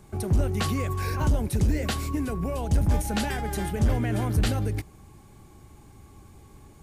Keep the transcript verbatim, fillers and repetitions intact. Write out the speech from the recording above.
To love you give, I long to live in the world of good Samaritans, where no man harms another.